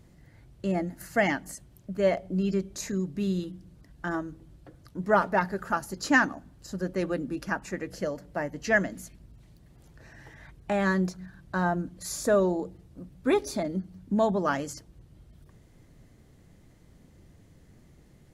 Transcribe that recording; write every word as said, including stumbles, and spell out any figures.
in France that needed to be um, brought back across the channel so that they wouldn't be captured or killed by the Germans. And um, so Britain mobilized